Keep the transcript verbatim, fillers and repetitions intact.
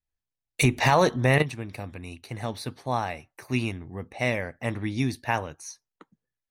A pallet management company can help supply, clean, repair, and reuse pallets.